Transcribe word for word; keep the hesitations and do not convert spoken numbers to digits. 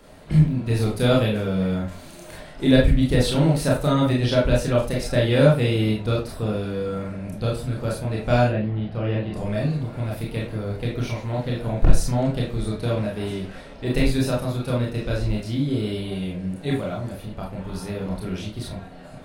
des auteurs et, le, et la publication. Donc certains avaient déjà placé leurs textes ailleurs et d'autres, euh, d'autres ne correspondaient pas à la ligne éditoriale d'Hydromel. Donc on a fait quelques, quelques changements, quelques remplacements, quelques auteurs n'avaient... Les textes de certains auteurs n'étaient pas inédits et, et voilà, on a fini par composer l'anthologie qui sont